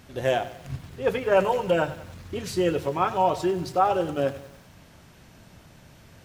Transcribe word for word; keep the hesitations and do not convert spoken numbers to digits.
det her. Det er fordi, der er nogen, der ildsjæle for mange år siden startede med